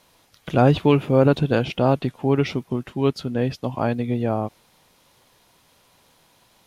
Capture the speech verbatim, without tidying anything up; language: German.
Gleichwohl förderte der Staat die kurdische Kultur zunächst noch einige Jahre.